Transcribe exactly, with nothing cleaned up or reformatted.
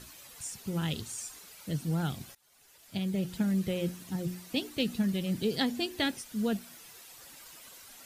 splice as well. And they turned it, I think they turned it in, I think that's what